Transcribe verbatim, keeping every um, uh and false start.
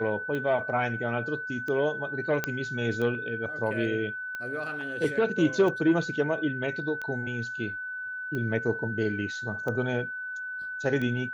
poi va a Prime che è un altro titolo, ma ricordati Miss Maisel e la okay. trovi. Allora me ne e quella che ti dicevo prima si chiama Il metodo Kominsky, il metodo con bellissima, stagione serie di